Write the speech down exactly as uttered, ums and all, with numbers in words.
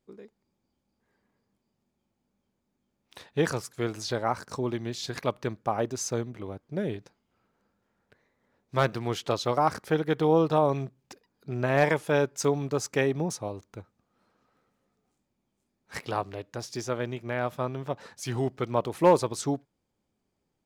Ich habe das Gefühl, das ist eine recht coole Mischung. Ich glaube, die haben beides so im Blut, nicht? Ich meine, du musst da schon recht viel Geduld haben und Nerven, um das Game auszuhalten. Ich glaube nicht, dass die so wenig Nerven haben. Sie hupen mal drauf los, aber es hupt